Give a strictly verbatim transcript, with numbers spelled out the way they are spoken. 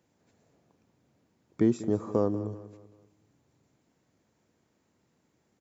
песня ханна